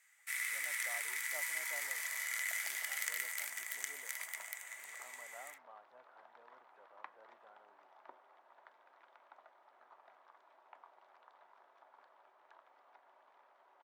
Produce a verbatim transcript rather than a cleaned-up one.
त्याला काढून टाकण्यात आलं हे सांगायला सांगितलं गेलं तेव्हा मला माझ्या खांद्यावर जबाबदारी जाणवली.